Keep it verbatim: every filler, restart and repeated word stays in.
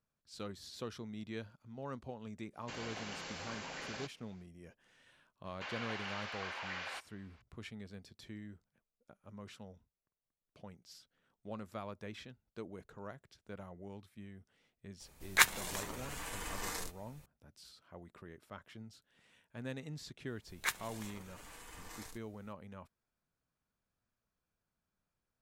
So social media, and more importantly, the algorithms behind traditional media are generating eyeball views through pushing us into two emotional points. One of validation, that we're correct, that our worldview is, is the right one and others are wrong. That's how we create factions. And then insecurity, are we enough? If we feel we're not enough,